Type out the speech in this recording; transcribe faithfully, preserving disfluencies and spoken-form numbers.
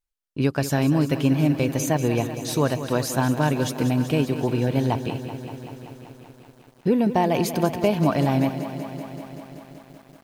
joka sai muitakin hempeitä sävyjä suodattuessaan varjostimen keijukuvioiden läpi. Hyllyn päällä istuvat pehmoeläimet